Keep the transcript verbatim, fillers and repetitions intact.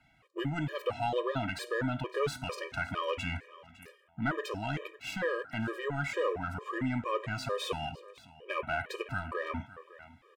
We wouldn't have to haul around experimental ghostbusting technology. Remember to like, share, and review our show wherever premium podcasts are sold. Now back to the program.